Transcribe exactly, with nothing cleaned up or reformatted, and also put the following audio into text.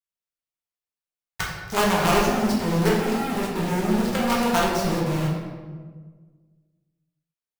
Seine Reise inspiriert ihn, durch gewöhnliche Malerei zu beginnen.